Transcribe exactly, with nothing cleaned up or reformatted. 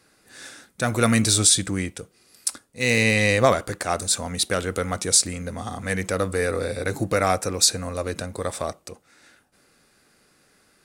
tranquillamente sostituito. E vabbè, peccato, insomma, mi spiace per Mattias Lind, ma merita davvero, e recuperatelo se non l'avete ancora fatto.